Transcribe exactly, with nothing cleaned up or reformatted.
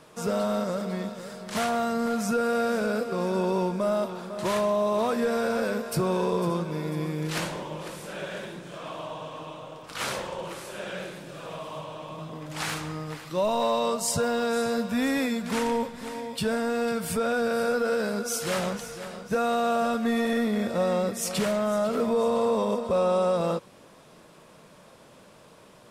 زمین منزل و مأوای تو نیست. قاصدی گو که فرستم دمی از کرب و بر